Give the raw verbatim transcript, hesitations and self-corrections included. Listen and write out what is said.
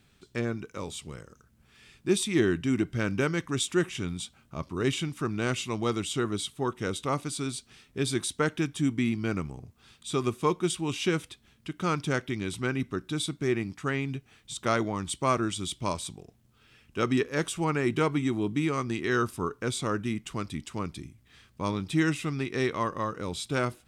and elsewhere. This year, due to pandemic restrictions, operation from National Weather Service forecast offices is expected to be minimal, so the focus will shift to contacting as many participating trained Skywarn spotters as possible. W X one A W will be on the air for S R D twenty twenty. Volunteers from the A R R L staff